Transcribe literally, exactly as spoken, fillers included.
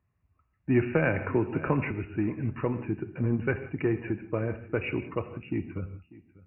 The affair caused a controversy and prompted an investigated by a special prosecutor.